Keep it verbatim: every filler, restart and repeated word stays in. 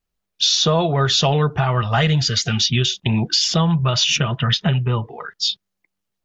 So were solar power lighting systems used in some bus shelters and billboards.